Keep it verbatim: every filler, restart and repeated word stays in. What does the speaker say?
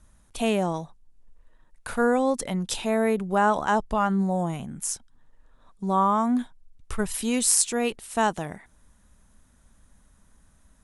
Tail, curled and carried well up on loins. Long, profuse straight feather.